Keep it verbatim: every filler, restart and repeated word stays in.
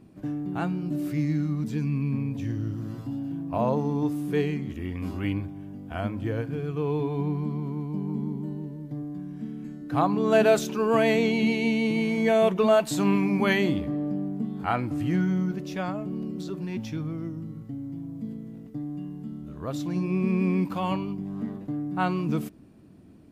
And the fields in dew, all fading green and yellow. Come, let us stray our gladsome way and view the charms of nature, the rustling corn and the